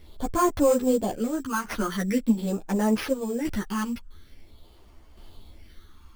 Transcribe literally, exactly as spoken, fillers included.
Papa told me that Lord Maxwell had written him an uncivil letter and...